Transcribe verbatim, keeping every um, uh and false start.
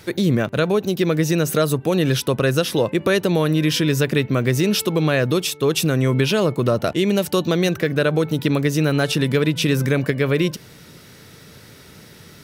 имя. Работники магазина сразу поняли, что произошло, и поэтому они решили закрыть магазин, чтобы моя дочь точно не убежала куда-то. И именно в тот момент, когда работники магазина начали говорить через громкоговоритель,